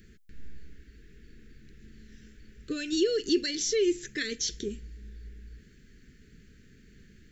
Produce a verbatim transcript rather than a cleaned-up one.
Конью и большие скачки.